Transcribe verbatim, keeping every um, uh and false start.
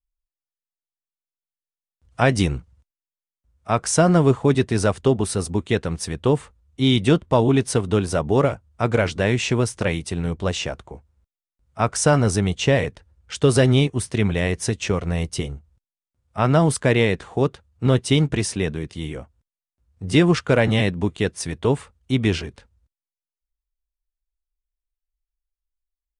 один. Оксана выходит из автобуса с букетом цветов и идет по улице вдоль забора, ограждающего строительную площадку. Оксана замечает, что за ней устремляется черная тень. Она ускоряет ход, но тень преследует ее. Девушка роняет букет цветов и бежит.